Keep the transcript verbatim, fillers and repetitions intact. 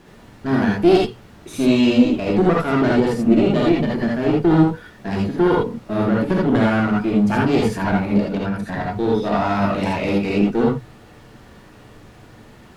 Nah nanti si ya itu bakal belajar sendiri dari data-data itu. Nah itu tuh uh, berarti kan udah makin canggih sekarang ya zaman sekarang tuh soal A I kayak gitu.